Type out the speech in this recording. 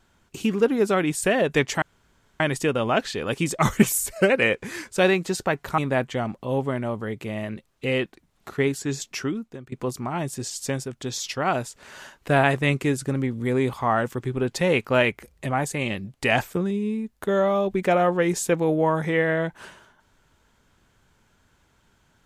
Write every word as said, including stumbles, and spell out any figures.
he literally has already said they're trying trying to steal the election. Like, he's already said it. So I think just by calling that drum over and over again, it creates this truth in people's minds, this sense of distrust that I think is going to be really hard for people to take. Like, am I saying definitely, girl, we got our race civil war here?